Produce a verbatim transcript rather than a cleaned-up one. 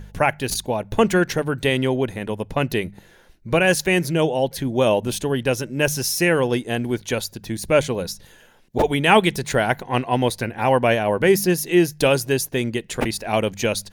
Practice squad punter Trevor Daniel would handle the punting. But as fans know all too well, the story doesn't necessarily end with just the two specialists. What we now get to track on almost an hour-by-hour basis is, does this thing get traced out of just